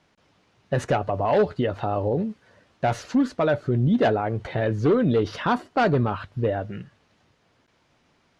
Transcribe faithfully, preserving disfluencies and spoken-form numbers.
Es gab aber auch die Erfahrung, dass Fußballer für Niederlagen persönlich haftbar gemacht werden.